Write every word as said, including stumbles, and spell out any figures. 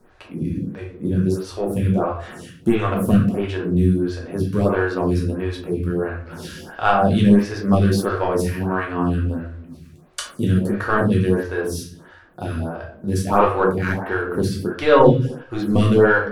you know, there's this whole thing about being on the front page of the news, and his brother is always in the newspaper, and uh, you know, his mother's sort of always hammering on him, and you know, concurrently there's this uh, this out of work actor, Christopher Gill, whose mother